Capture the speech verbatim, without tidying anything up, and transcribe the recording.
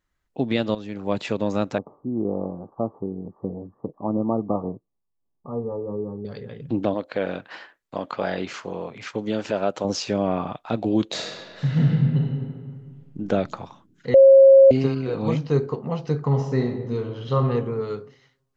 Ou bien dans une voiture, dans un taxi, euh, ça, c'est, c'est, c'est- on est mal barré. Aïe, aïe, aïe, aïe, aïe, aïe. Donc, euh, donc ouais, il faut, il faut bien faire attention à, à Groot. D'accord. Et Et euh, moi, je oui, te, moi, je te conseille de jamais le,